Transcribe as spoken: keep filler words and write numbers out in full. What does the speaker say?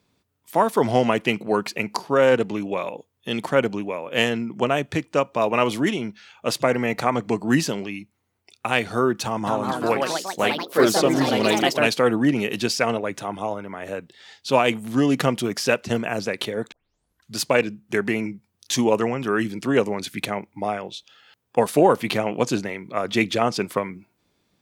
Far From Home, I think, works incredibly well. Incredibly well. And when I picked up, uh, when I was reading a Spider-Man comic book recently, I heard Tom Holland's Tom voice. voice. Like, like for, for some reason, when I, when I started reading it, it just sounded like Tom Holland in my head. So I really come to accept him as that character, despite there being two other ones, or even three other ones if you count Miles. Or four if you count, what's his name? Uh, Jake Johnson from